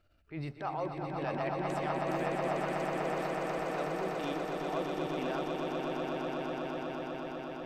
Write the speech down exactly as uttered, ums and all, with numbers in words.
फिर जितना आउटपुट मिला दैट मींस यहाँ पर आउटपुट मिला